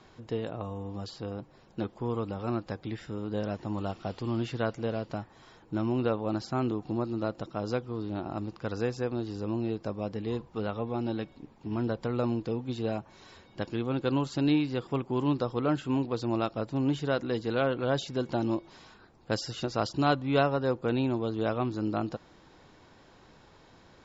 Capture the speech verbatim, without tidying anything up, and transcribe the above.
دی او بس د کور او دغه نه تکلیف دی راته ملاقاتونو نشي راتلی راته. نو موږ د افغانستان د حکومت نه دا تقاضا کوو حامد کرزی صاحب نه چې زموږ د تبادلې په دغه باندې لږ منډه تړله موږ ته وکړي چې دا تقریبا که نور څه نه وي چې خپل کورونو ته خو لنډ شو، موږ پسې ملاقاتونو نشي راتلی چې راشي دلته نو که اسناد وي هغه دی او که نه نو بس بیا هغه هم زندان ته